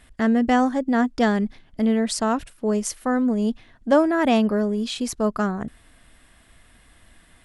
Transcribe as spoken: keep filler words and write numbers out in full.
Amabel had not done, and in her soft voice, firmly, though not angrily, she spoke on.